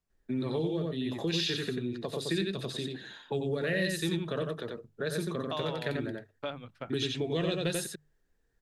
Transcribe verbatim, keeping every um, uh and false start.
ان هو بيخش في التفاصيل التفاصيل. هو راسم كاركتر، راسم راسم كاركترات اه كامله، فاهمك فاهمك. مش مجرد بس